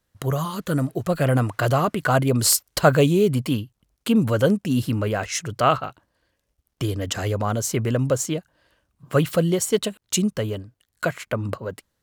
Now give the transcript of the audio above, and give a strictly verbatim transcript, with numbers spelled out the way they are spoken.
पुरातनम् उपकरणं कदापि कार्यं स्थगयेदिति किंवदन्तीः मया श्रुताः, तेन जायमानस्य विलम्बस्य, वैफल्यस्य च चिन्तयन् कष्टं भवति।